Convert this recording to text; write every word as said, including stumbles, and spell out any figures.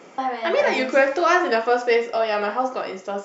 I mean like you could have told us in the first place oh ya my house got insta